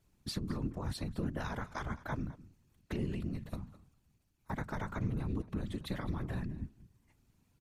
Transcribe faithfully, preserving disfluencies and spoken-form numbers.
sebelum puasa itu ada arak-arakan keliling itu, arak-arakan menyambut bulan suci Ramadan.